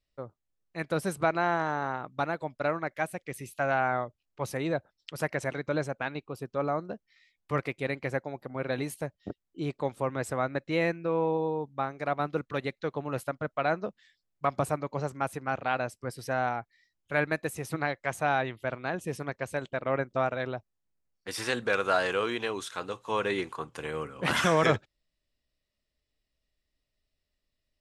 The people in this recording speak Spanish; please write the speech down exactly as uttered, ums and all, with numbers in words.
Entonces van a, van a comprar una casa que sí está poseída, o sea, que hacen rituales satánicos y toda la onda, porque quieren que sea como que muy realista. Y conforme se van metiendo, van grabando el proyecto de cómo lo están preparando, van pasando cosas más y más raras, pues, o sea, realmente sí es una casa infernal, sí es una casa del terror en toda regla. Ese es el verdadero vine buscando cobre y encontré oro. Oro.